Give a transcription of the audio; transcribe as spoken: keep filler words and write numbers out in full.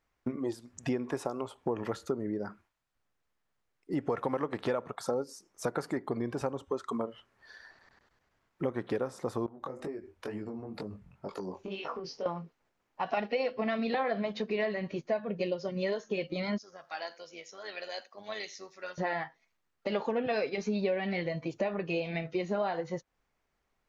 mis dientes sanos por el resto de mi vida. Y poder comer lo que quiera, porque sabes, sacas que con dientes sanos puedes comer lo que quieras. La salud bucal te, te ayuda un montón a todo. Sí, justo. Aparte, bueno, a mí la verdad me choca ir al dentista porque los sonidos que tienen sus aparatos y eso, de verdad, cómo les sufro. O sea, te lo juro, lo- yo sí lloro en el dentista porque me empiezo a desesperar